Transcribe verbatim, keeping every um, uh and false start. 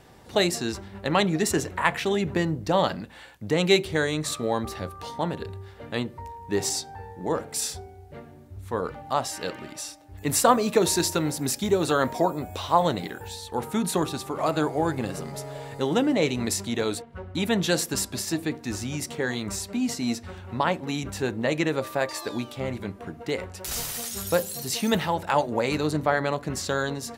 places, and mind you, this has actually been done. Dengue carrying swarms have plummeted. I mean, this works. For us, at least. In some ecosystems, mosquitoes are important pollinators or food sources for other organisms. Eliminating mosquitoes, even just the specific disease-carrying species, might lead to negative effects that we can't even predict. But does human health outweigh those environmental concerns?